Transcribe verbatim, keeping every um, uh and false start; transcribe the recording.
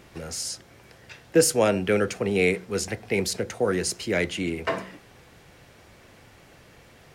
This one, donor twenty-eight, was nicknamed Notorious P I G.